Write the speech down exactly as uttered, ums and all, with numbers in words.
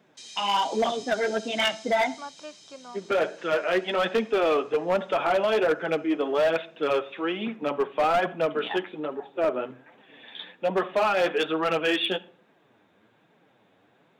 uh, loans that we're looking at today? You bet. Uh, I, you know, I think the, the ones to highlight are going to be the last uh, three, number five, number yeah. six, and number seven. Number five is a renovation.